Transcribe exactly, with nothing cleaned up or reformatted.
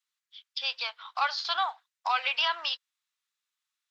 ठीक है। और सुनो, ऑलरेडी हम